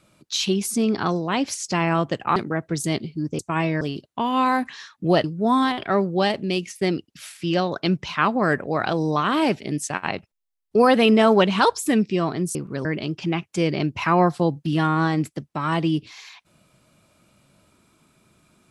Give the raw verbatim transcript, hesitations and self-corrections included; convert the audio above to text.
chasing a lifestyle that doesn't represent who they really are, what they want, or what makes them feel empowered or alive inside. Or they know what helps them feel inspired and connected and powerful beyond the body.